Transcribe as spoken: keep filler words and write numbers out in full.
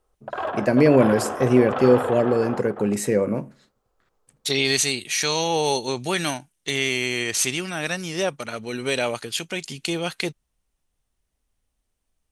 Y también, bueno, es, es divertido jugarlo dentro de Coliseo, ¿no? Sí, sí, yo, bueno, eh, sería una gran idea para volver a básquet. Yo practiqué básquet